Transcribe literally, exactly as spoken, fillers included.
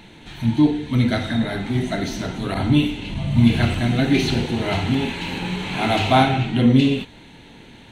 untuk meningkatkan lagi tali silaturahmi, meningkatkan lagi silaturahmi, harapan demi